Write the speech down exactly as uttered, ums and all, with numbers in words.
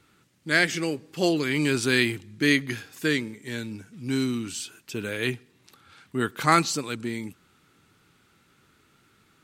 National polling is a big thing in news today. We are constantly being